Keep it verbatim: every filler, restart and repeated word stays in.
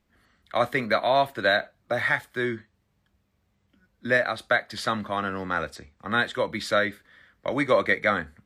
I think that after that, they have to let us back to some kind of normality. I know it's got to be safe, but we got to get going.